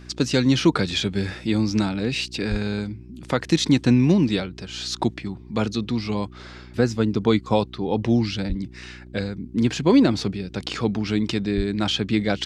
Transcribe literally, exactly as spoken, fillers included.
specjalnie szukać, żeby ją znaleźć. Faktycznie ten mundial też skupił bardzo dużo wezwań do bojkotu, oburzeń. Nie przypominam sobie takich oburzeń, kiedy nasze biegaczki